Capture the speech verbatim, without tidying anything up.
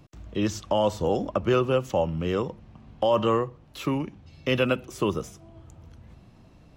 It is also available for mail order through internet sources.